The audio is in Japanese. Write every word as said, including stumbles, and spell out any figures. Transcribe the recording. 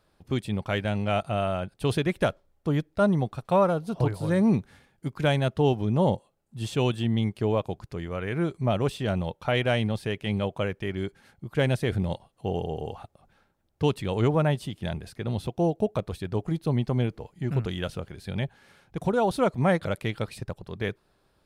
プーチンの会談が調整できたと言ったにもかかわらず、突然、はいはい、ウクライナ東部の自称人民共和国と言われる、まあ、ロシアの傀儡の政権が置かれているウクライナ政府の統治が及ばない地域なんですけども、そこを国家として独立を認めるということを言い出すわけですよね。でこれはおそらく前から計画してたことで、